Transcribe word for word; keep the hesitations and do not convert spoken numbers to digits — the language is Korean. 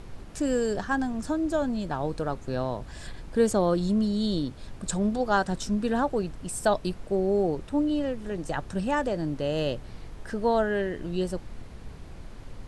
트 하는 선전이 나오더라고요. 그래서 이미 정부가 다 준비를 하고 있, 있어 있고 통일을 이제 앞으로 해야 되는데 그거를 위해서